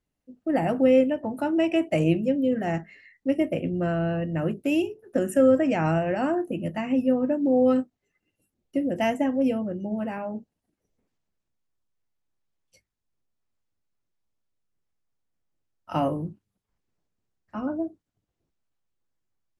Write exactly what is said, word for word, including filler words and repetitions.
Với lại ở quê nó cũng có mấy cái tiệm giống như là mấy cái tiệm ờ, nổi tiếng từ xưa tới giờ rồi đó, thì người ta hay vô đó mua, chứ người ta sẽ không có vô mình mua đâu. Ừ, có đó.